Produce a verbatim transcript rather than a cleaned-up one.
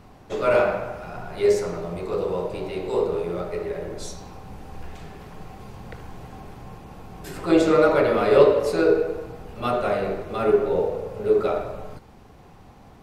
ここからイエス様の御言葉を聞いていこうというわけであります。福音書の中にはよっつ、マタイ、マルコ、ルカ、